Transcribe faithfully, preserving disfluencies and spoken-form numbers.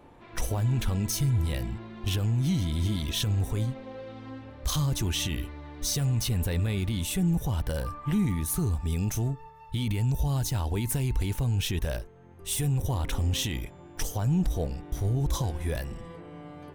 传承千年，仍熠熠生辉。它就是镶嵌在美丽喧哗的绿色明珠，以莲花架为栽培方式的宣化城市传统葡萄园。